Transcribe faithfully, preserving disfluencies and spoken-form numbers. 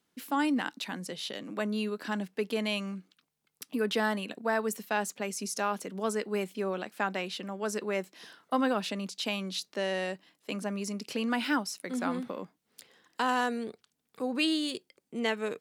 you find that transition when you were kind of beginning your journey? Like, where was the first place you started? Was it with your like foundation, or was it with, oh my gosh, I need to change the things I'm using to clean my house, for example? Mm-hmm. Um, well, we never